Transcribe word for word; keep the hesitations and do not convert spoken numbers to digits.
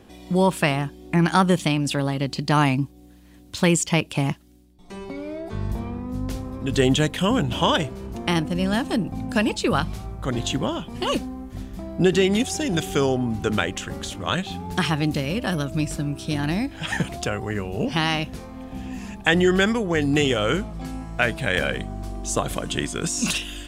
warfare, and other themes related to dying. Please take care. Nadine J. Cohen, hi. Anthony Levin, konnichiwa. Konnichiwa. Hey. Nadine, you've seen the film The Matrix, right? I have indeed. I love me some Keanu. Don't we all? Hey. And you remember when Neo, a k a Sci-Fi Jesus...